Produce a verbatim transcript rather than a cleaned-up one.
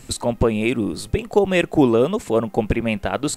Os companheiros, bem como Herculano, foram cumprimentados